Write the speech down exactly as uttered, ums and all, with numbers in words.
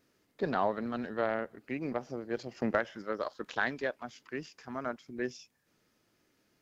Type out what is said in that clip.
Genau, wenn man über Regenwasserbewirtschaftung beispielsweise auch für Kleingärtner spricht, kann man natürlich